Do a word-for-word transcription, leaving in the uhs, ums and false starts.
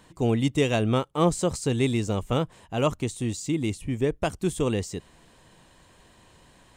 qui ont littéralement ensorcelé les enfants alors que ceux-ci les suivaient partout sur le site.